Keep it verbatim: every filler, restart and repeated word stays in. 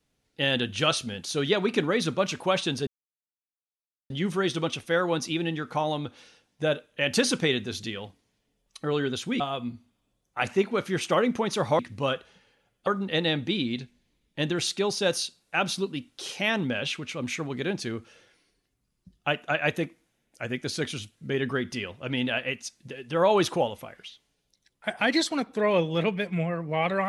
and adjustment. So yeah, we can raise a bunch of questions, and you've raised a bunch of fair ones, even in your column that anticipated this deal earlier this week. Um, I think if your starting points are hard, but Harden and Embiid and their skill sets absolutely can mesh, which I'm sure we'll get into. I, I, I think I think the Sixers made a great deal. I mean, it's there are always qualifiers. I, I just want to throw a little bit more water on